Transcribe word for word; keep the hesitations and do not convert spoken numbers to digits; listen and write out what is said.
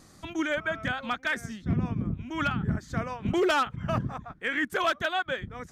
Mboula Beta Makasi. Mbula. Mbula. Héritier Watanabe.